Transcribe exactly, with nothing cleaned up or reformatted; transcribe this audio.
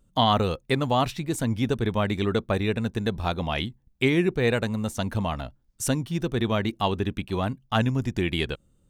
ആറ് എന്ന വാർഷിക സംഗീത പരിപാടികളുടെ പര്യടനത്തിന്റെ ഭാഗമായി ഏഴ് പേരടങ്ങുന്ന സംഘമാണ് സംഗീത പരിപാടി അവതരിപ്പിക്കുവാൻ അനുമതി തേടിയത്